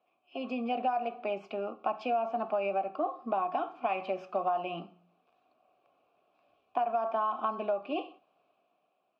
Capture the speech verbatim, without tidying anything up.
ఈ ginger garlic paste పచ్చివాసన పోయే వరకు బాగా ఫ్రై చేసుకోవాలి. తర్వాత అందులోకి